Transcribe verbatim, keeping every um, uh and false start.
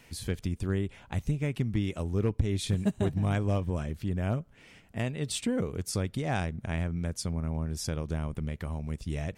He's fifty-three. I think I can be a little patient with my love life, you know? And it's true. It's like, yeah, I, I haven't met someone I wanted to settle down with and make a home with yet.